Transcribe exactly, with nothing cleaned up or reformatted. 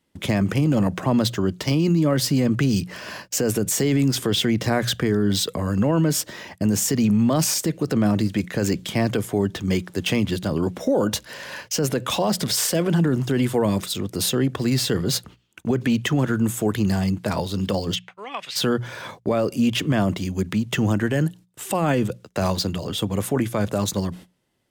campaigned on a promise to retain the R C M P, says that savings for Surrey taxpayers are enormous and the city must stick with the Mounties because it can't afford to make the changes. Now, the report says the cost of seven hundred thirty-four officers with the Surrey Police Service would be two hundred forty-nine thousand dollars per officer, while each Mountie would be two hundred five thousand dollars, so about a forty-five thousand dollars